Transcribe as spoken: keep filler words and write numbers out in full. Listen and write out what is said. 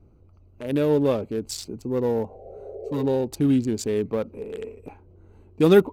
I know, look, it's it's a little it's a little too easy to say, but uh, the other